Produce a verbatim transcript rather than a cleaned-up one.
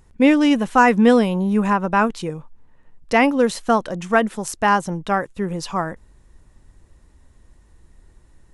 merely the five million you have about you. Danglars felt a dreadful spasm dart through his heart.